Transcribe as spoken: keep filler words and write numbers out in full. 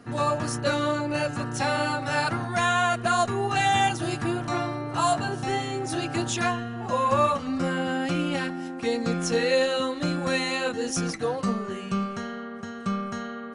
What was done at the time had arrived, all the ways we could run, all the things we could try. Oh my, can you tell me where this is gonna lead?